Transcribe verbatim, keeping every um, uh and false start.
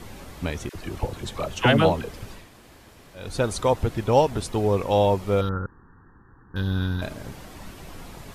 med i sin tur, Patrik, såklart, som Amen. vanligt. Sällskapet idag består av eh,